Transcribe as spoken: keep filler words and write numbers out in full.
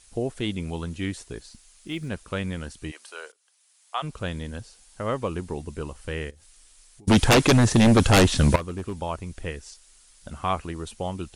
Poor feeding will induce this, even if cleanliness be observed. Uncleanliness, however liberal the bill of fare, will be taken as an invitation by the little biting pests, and heartily responded